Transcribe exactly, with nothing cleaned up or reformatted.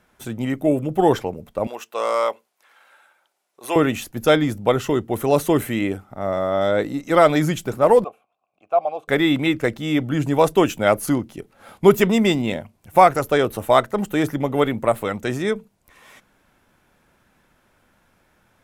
средневековому прошлому, потому что Зорич специалист большой по философии ираноязычных народов, и там оно скорее имеет какие ближневосточные отсылки. Но тем не менее, факт остается фактом, что если мы говорим про фэнтези,